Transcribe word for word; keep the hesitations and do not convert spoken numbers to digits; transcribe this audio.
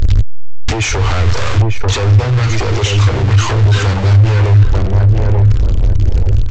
یه شوهر دارم جدیدن وقتی ازش کارو میخوام گفتم من میارم من میارم